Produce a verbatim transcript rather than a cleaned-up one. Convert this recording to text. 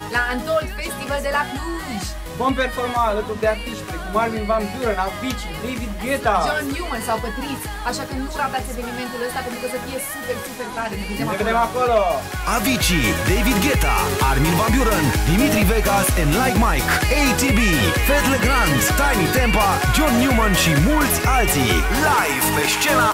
la Untold Festival de la Cluj. Vom performa alături de artiști precum Armin van Buuren, Avicii, David Guetta, John Newman sau Patrice, așa că nu ratați evenimentul ăsta pentru că o să fie super, super tare. Ne vedem acolo! Avicii, David Guetta, Armin van Buuren, Dimitri Vegas and Like Mike, A T B, Fedde Le Grand, Tiny Tempa, John Newman și mulți alții live pe scena